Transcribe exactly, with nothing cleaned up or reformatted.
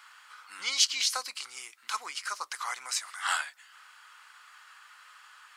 認識した時に多分生き方って変わりますよね。はい。